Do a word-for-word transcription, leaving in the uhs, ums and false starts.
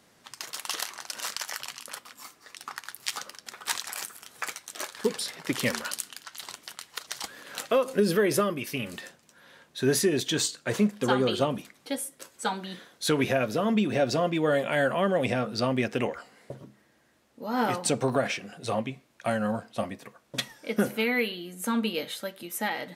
Whoops, hit the camera. Oh, this is very zombie themed. So this is just, I think, the zombie. regular zombie. Just zombie. So we have zombie, we have zombie wearing iron armor, we have zombie at the door. Wow. It's a progression. Zombie, iron armor, zombie at the door. It's very zombie-ish, like you said.